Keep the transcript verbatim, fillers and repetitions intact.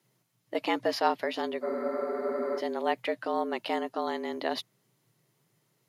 The campus offers undergraduate in electrical, mechanical, and industrial